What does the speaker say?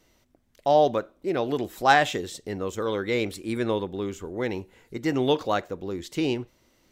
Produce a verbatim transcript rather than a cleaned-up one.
all but, you know, little flashes in those earlier games, even though the Blues were winning. It didn't look like the Blues team.